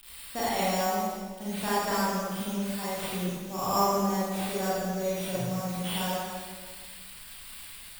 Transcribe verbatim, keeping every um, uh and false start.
The ale, and sat down on the king's high seat, while all the men stood up and raised their horns and shouted.